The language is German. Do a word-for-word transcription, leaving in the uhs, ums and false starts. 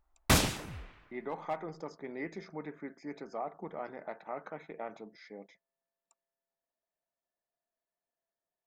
Jedoch hat uns das genetisch modifizierte Saatgut eine ertragreiche Ernte beschert.